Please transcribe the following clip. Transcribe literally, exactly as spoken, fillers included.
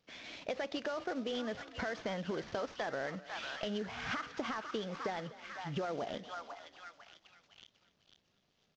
It's like you go from being this person who is so stubborn and you have to have things done your way.